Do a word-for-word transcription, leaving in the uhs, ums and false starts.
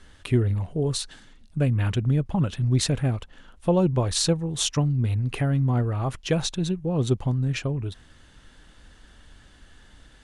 Securing a horse, they mounted me upon it, and we set out, followed by several strong men carrying my raft just as it was upon their shoulders.